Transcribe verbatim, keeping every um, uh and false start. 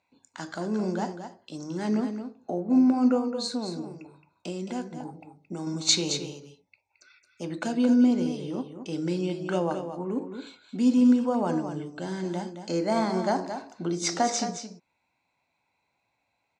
akawunga, eŋŋano, obummonde obuzungu, endaggu n'omuceere. Ebika by'emmere eyo emenyeddwa waggulu birimibwa wano mu Uganda era nga buli kika